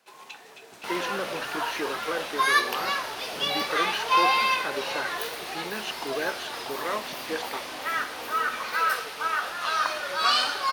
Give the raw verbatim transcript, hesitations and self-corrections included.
És una construcció de planta irregular amb diferents cossos adossats, tines, coberts, corrals i estables.